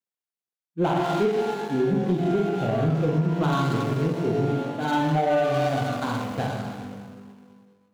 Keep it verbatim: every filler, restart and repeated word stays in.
หลักคิดหรือวิธีคิดแผนเป็นกลางหรือถึงการมองต่างจาก